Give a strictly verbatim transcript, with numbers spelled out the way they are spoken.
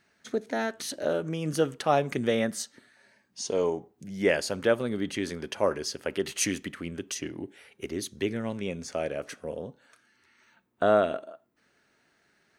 with that uh, means of time conveyance. So, yes, I'm definitely going to be choosing the TARDIS if I get to choose between the two. It is bigger on the inside, after all. Uh,